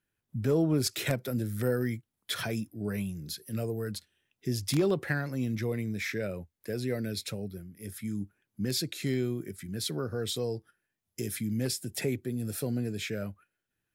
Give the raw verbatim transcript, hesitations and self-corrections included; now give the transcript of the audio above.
Bill was kept under very tight reins. In other words, his deal apparently in joining the show, Desi Arnaz told him, if you miss a cue, if you miss a rehearsal, if you miss the taping and the filming of the show,